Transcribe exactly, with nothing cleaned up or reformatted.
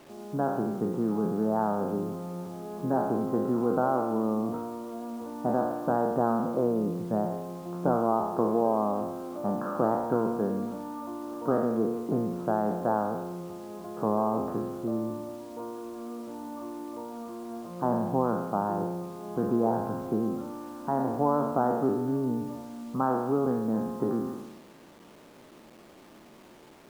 nothing to do with reality, nothing to do with our world, an upside-down egg that fell off the wall and cracked open, spreading its insides out for all to see. I am horrified with the apathy. I am horrified with me, my willingness to be